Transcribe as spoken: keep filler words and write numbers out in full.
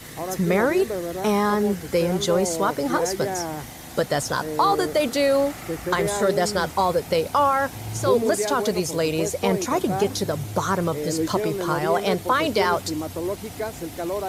married, and they enjoy swapping husbands. But that's not all that they do. I'm sure that's not all that they are. So let's talk to these ladies and try to get to the bottom of this puppy pile and find out